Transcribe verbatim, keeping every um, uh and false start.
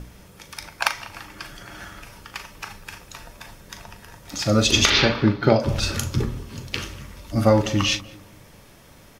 So let's just check we've got voltage